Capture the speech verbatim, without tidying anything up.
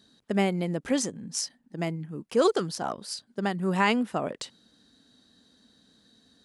The men in the prisons, the men who kill themselves, the men who hang for it.